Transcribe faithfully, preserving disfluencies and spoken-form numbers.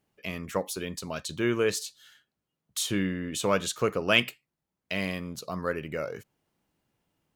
and drops it into my to-do list to, so I just click a link and I'm ready to go.